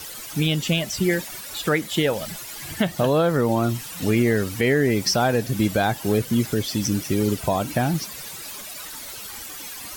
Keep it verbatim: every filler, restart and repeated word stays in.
Me and Chance here, straight chilling. Hello, everyone. We are very excited to be back with you for season two of the podcast.